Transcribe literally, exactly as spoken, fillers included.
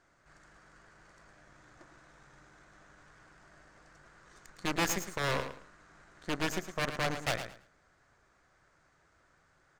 Q basic for Q basic four point five.